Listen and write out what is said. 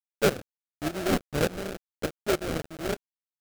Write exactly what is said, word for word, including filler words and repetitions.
우리가